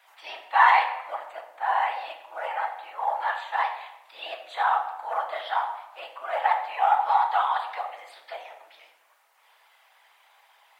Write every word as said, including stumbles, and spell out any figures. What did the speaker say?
Din päikurtepäin kuuleratyomassa, din job kortesam, kuuleratyomassa, tahansa köppäisen suhteellinen.